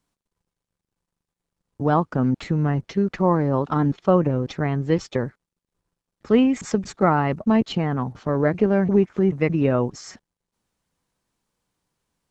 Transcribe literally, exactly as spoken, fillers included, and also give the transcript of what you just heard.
Welcome to my tutorial on Phototransistor. Please subscribe my channel for regular weekly videos.